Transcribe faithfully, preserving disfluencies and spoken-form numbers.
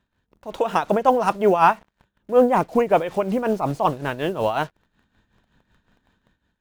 โทรโทรหาก็ไม่ต้องรับอยู่วะมึงอยากคุยกับไอ้คนที่มันสัมสอนขนาดนั้นเหรอวะ